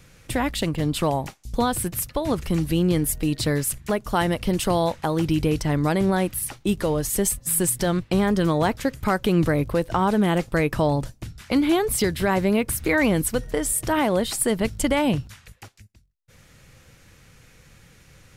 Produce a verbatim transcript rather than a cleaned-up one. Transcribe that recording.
traction control. Plus, it's full of convenience features like climate control, L E D daytime running lights, Eco Assist system, and an electric parking brake with automatic brake hold. Enhance your driving experience with this stylish Civic today.